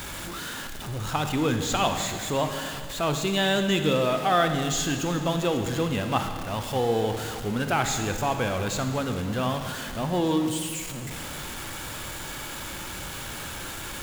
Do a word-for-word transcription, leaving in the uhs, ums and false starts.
他提问沙老师说，沙老师今年那个二二年是中日邦交五十周年嘛，然后我们的大使也发表了相关的文章，然后